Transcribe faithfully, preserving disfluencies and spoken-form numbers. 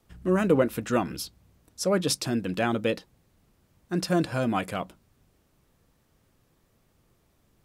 Miranda went for drums, so I just turned them down a bit and turned her mic up.